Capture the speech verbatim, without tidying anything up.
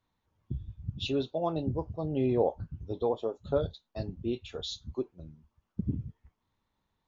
She was born in Brooklyn, New York, the daughter of Kurt and Beatrice Gutman.